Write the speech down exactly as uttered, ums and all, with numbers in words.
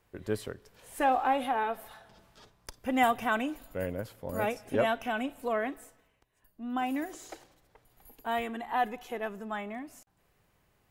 district. So I have Pinal County. Very nice, Florence. Right, Pinal yep. County, Florence. Miners. I am an advocate of the miners.